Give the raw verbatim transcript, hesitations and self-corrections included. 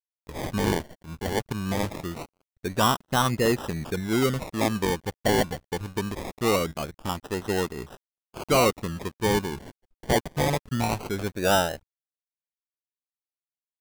small and broken monsters. The dark foundations and ruinous lumber of the Father that had been destroyed by the Council's orders. Skeletons of voters, titanic masters of the eye.